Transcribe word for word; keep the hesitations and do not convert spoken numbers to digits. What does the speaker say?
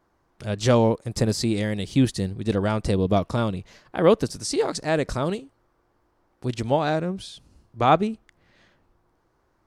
uh, Joe in Tennessee, Aaron in Houston. We did a roundtable about Clowney. I wrote this. The Seahawks added Clowney with Jamal Adams, Bobby.